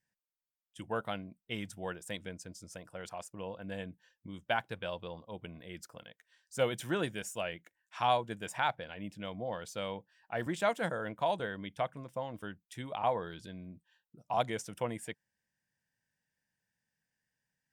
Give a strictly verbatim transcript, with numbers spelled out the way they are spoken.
to work on AIDS ward at Saint Vincent's and Saint Clair's Hospital, and then moved back to Belleville and opened an AIDS clinic. So it's really this like, how did this happen? I need to know more. So I reached out to her and called her, and we talked on the phone for two hours in August of twenty sixteen.